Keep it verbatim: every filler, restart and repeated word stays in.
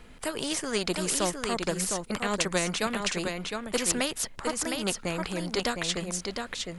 Though easily did he solve problems in algebra and geometry, that his mates promptly nicknamed him Deductions.